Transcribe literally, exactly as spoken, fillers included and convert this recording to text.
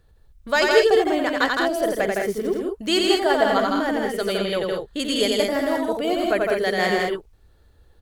వైద్యపరమైన అత్యవసర పరిస్థితులు, దీర్ఘకాల మహమ్మారుల సమయంలో ఇది ఎంతగానో ఉపయోగపడుతుందన్నారు.